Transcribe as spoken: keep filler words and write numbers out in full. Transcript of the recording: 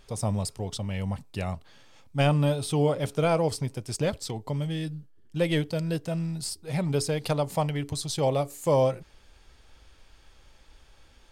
pratar samma språk som mig och Mackan. Men så efter det här avsnittet är släppt så kommer vi lägga ut en liten händelse, kalla vad fan ni vill på sociala, för